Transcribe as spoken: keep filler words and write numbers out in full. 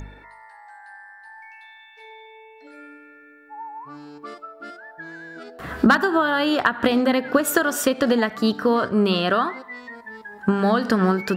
Vado poi a prendere questo rossetto della Kiko nero, molto molto